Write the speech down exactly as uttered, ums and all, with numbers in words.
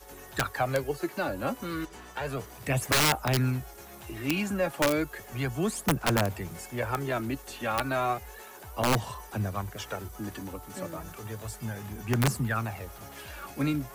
Da kam der große Knall, ne? Hm. Also, das war ein Riesenerfolg. Wir wussten allerdings, wir haben ja mit Jana auch an der Wand gestanden mit dem Rücken zur Wand. Und wir wussten, wir müssen Jana helfen. Und in